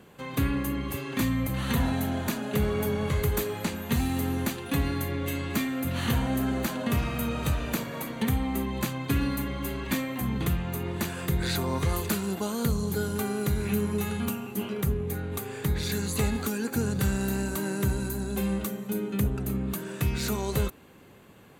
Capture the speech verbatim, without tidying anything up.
Жоғалтып алды жүзден күлкіні жолы